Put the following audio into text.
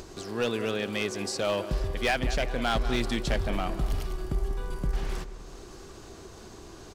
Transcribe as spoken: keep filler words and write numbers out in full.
It's really, really amazing. So if you haven't checked them out, please do check them out.